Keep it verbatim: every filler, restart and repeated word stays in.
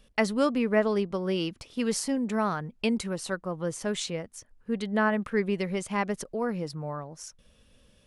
As will be readily believed, he was soon drawn into a circle of associates who did not improve either his habits or his morals.